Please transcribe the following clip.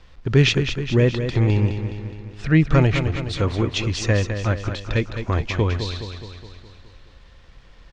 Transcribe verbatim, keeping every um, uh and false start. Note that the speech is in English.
The bishop read to me three punishments of which he said I could take my choice.